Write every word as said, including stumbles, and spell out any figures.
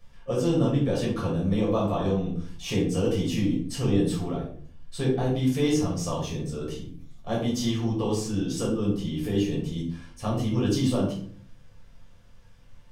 而这个能力表现可能没有办法用选择题去测验出来，所以 I B 非常少选择题 ，I B 几乎都是申论题、非选题、长题目的计算题。